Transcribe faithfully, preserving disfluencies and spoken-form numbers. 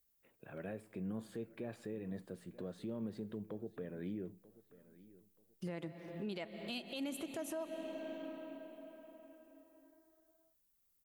La verdad es que no sé qué hacer en esta situación, me siento un poco perdido. Claro, mira, e- en este caso